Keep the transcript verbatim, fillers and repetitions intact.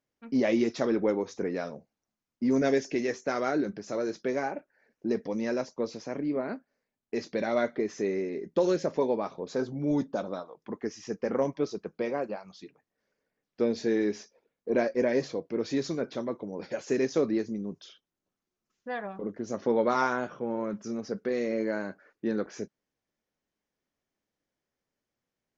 y ahí echaba el huevo estrellado. Y una vez que ya estaba, lo empezaba a despegar, le ponía las cosas arriba, esperaba que se... Todo es a fuego bajo, o sea, es muy tardado, porque si se te rompe o se te pega, ya no sirve. Entonces, era, era eso, pero sí es una chamba como de hacer eso diez minutos, Claro. porque es a fuego bajo, entonces no se pega, y en lo que se